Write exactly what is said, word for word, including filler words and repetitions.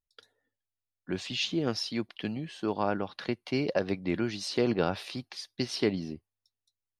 Le fichier ainsi obtenu sera alors traité avec des logiciels graphiques spécialisés.